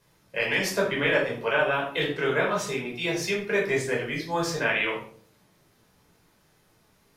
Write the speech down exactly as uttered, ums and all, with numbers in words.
En esta primera temporada, el programa se emitía siempre desde el mismo escenario.